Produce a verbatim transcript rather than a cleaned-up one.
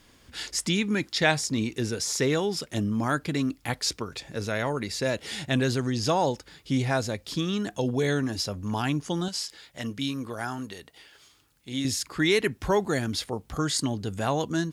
Steve McChesney is a sales and marketing expert, as I already said, and as a result, he has a keen awareness of mindfulness and being grounded. He's created programs for personal development